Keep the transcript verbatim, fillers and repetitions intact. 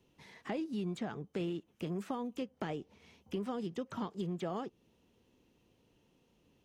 喺現場被警方擊斃。警方亦都確認咗